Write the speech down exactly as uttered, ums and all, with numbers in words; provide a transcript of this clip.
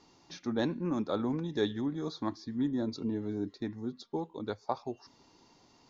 Studenten und Alumni der Julius-Maximilians-Universität Würzburg und der Fachhochschule